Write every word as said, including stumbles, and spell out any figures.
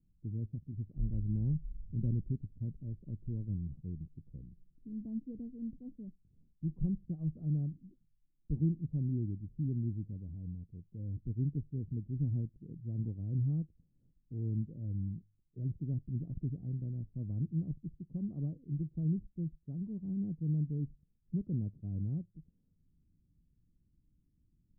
gesellschaftliches Engagement und deine Tätigkeit als Autorin reden zu können. Vielen Dank für das Interesse. Du kommst ja aus einer berühmten Familie, die viele Musiker beheimatet. Der berühmteste ist mit Sicherheit Django Reinhardt. Und ähm, ehrlich gesagt bin ich auch durch einen deiner Verwandten auf dich gekommen, aber in dem Fall nicht durch Django Reinhardt, sondern durch Schnuckenack Reinhardt.